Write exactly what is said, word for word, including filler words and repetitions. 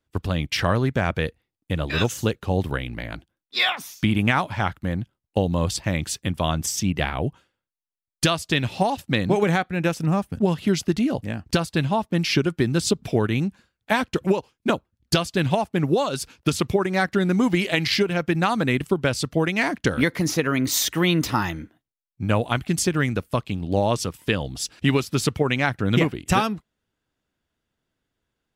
for playing Charlie Babbitt in a yes. little flick called Rain Man. Yes! Beating out Hackman, Olmos, Hanks, and Von Sydow. Dustin Hoffman. What would happen to Dustin Hoffman? Well, here's the deal. Yeah. Dustin Hoffman should have been the supporting actor. Well, no. Dustin Hoffman was the supporting actor in the movie and should have been nominated for Best Supporting Actor. You're considering screen time. No, I'm considering the fucking laws of films. He was the supporting actor in the yeah, movie. Tom